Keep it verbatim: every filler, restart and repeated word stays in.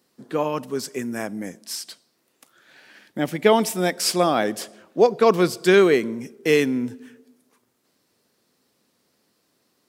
God was in their midst. Now, if we go on to the next slide, what God was doing in